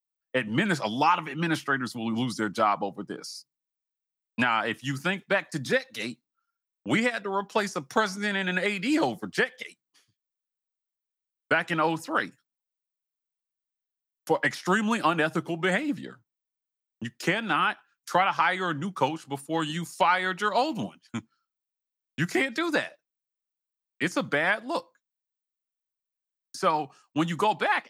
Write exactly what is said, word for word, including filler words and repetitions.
Administ- a lot of administrators will lose their job over this. Now, if you think back to JetGate, we had to replace a president and an A D over JetGate back in oh three for extremely unethical behavior. You cannot try to hire a new coach before you fired your old one. You can't do that. It's a bad look. So when you go back,